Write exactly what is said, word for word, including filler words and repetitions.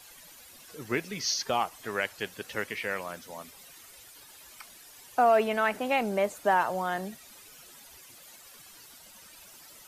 Ridley Scott directed the Turkish Airlines one. Oh, you know, I think I missed that one.